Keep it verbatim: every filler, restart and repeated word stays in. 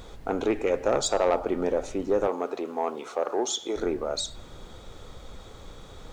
Enriqueta serà la primera filla del matrimoni Ferrús i Ribes.